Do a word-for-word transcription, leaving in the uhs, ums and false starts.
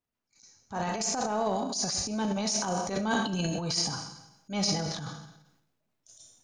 Per aquesta raó s'estimen més el terme lingüista, més neutre.